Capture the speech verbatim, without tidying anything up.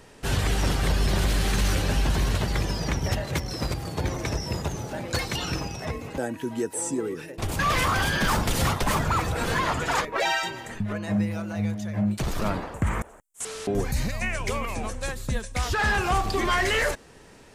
Time to get serious. Run that big up like a track meet. Run. Boy. Hell no. Say hello to my little